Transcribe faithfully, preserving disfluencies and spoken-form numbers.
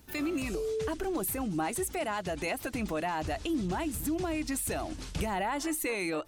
Feminino. A promoção mais esperada desta temporada em mais uma edição. Garage Sale